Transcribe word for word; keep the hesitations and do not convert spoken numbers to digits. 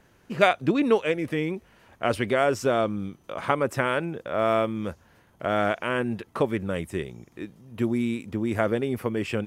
Do we know anything as regards um, Harmattan um, uh, and COVID nineteen? Do we do we have any information